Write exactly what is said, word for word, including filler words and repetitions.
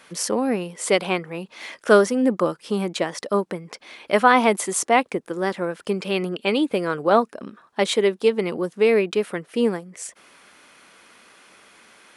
"I'm sorry," said Henry, closing the book he had just opened. "If I had suspected the letter of containing anything unwelcome, I should have given it with very different feelings."